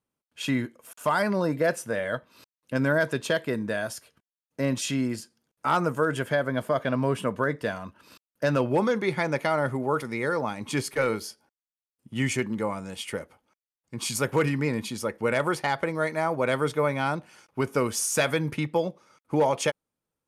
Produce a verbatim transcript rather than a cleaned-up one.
She finally gets there, and they're at the check-in desk, and she's on the verge of having a fucking emotional breakdown. And the woman behind the counter who worked at the airline just goes, "You shouldn't go on this trip." And she's like, "What do you mean?" And she's like, "Whatever's happening right now, whatever's going on with those seven people who all check